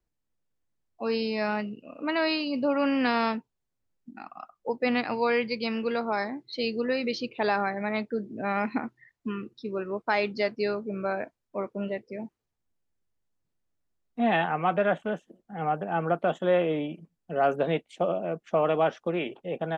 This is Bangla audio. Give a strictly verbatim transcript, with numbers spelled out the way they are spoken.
ওই আহ, মানে ওই ধরুন ওপেন ওয়ার্ল্ড যে গেমগুলো হয় সেইগুলোই বেশি খেলা হয়, মানে একটু আহ, হুম, কি বলবো, ফাইট জাতীয় কিংবা ওরকম জাতীয়। হ্যাঁ, আমাদের আসলে আমাদের আমরা তো আসলে এই রাজধানী শ- শহরে বাস করি। এখানে